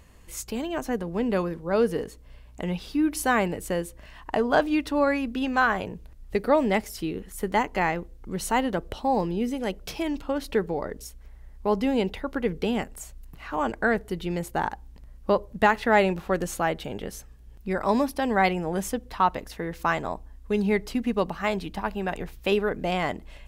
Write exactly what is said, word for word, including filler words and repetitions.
standing outside the window with roses and a huge sign that says, "I love you, Tori, be mine." The girl next to you said that guy recited a poem using like ten poster boards while doing interpretive dance. How on earth did you miss that? Well, back to writing before the slide changes. You're almost done writing the list of topics for your final when you hear two people behind you talking about your favorite band